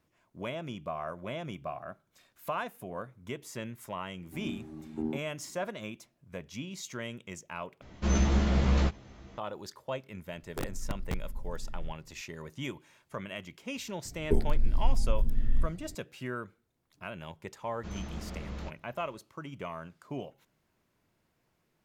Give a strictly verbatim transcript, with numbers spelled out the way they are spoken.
Whammy Bar, Whammy Bar, five four, Gibson Flying V, and seven eight, the G string is out. Thought it was quite inventive and something, of course, I wanted to share with you from an educational standpoint and also from just a pure, I don't know, guitar geeky standpoint. I thought it was pretty darn cool.